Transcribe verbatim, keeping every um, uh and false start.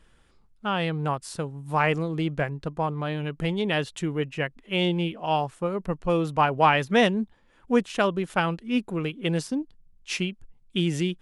I am not so violently bent upon my own opinion as to reject any offer proposed by wise men, which shall be found equally innocent, cheap, easy,